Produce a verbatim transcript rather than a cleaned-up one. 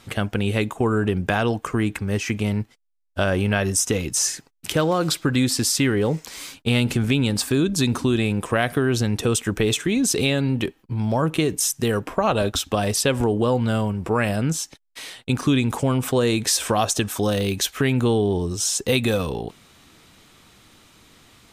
company headquartered in Battle Creek, Michigan, uh, United States. Kellogg's produces cereal and convenience foods, including crackers and toaster pastries, and markets their products by several well-known brands, including Corn Flakes, Frosted Flakes, Pringles, Eggo.